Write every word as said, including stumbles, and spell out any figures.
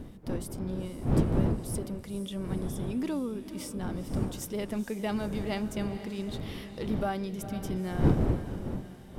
То есть они типа с этим кринжем они заигрывают, и с нами в том числе, там, когда мы объявляем тему кринж, либо они действительно